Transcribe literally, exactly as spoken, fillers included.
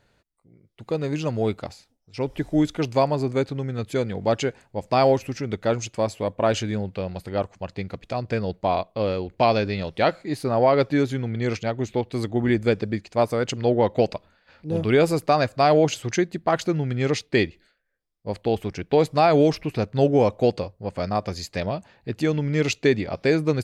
Тук не виждам логика аз. Защото ти хубаво искаш двама за двете номинационни. Обаче в най-лошо случай да кажем, че това се правиш един от Мастагарков, Мартин Капитан, те не отпада, е, отпада един от тях и се налага ти да си номинираш някой, защото сте загубили двете битки. Това са вече много акота. Да. Но дори да се стане в най-лоши случай, ти пак ще номинираш Теди. В този случай. Тоест най-лошото след много акота в едната система е ти да номинираш Теди. А тези да не